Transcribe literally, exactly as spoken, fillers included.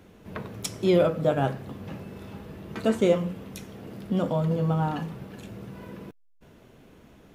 Year of the Rat. Kasi noon yung mga